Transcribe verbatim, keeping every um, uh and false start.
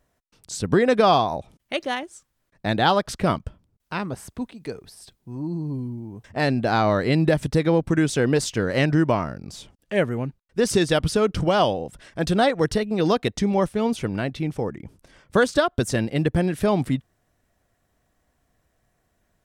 Sabrina Gall. Hey, guys. And Alex Kump. I'm a spooky ghost. Ooh. And our indefatigable producer, Mister Andrew Barnes. Hey, everyone. This is episode twelve, and tonight we're taking a look at two more films from nineteen forty. First up, it's an independent film featuring